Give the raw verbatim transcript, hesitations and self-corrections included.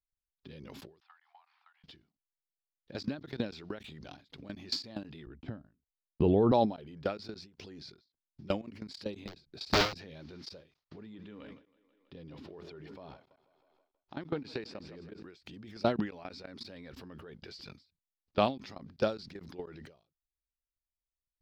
Daniel four thirty-one thirty-two. As Nebuchadnezzar recognized when his sanity returned, the Lord Almighty does as he pleases. No one can stay his, stay his hand and say, "What are you doing?" Daniel four thirty-five. I'm going to say something a bit risky because I realize I am saying it from a great distance. Donald Trump does give glory to God.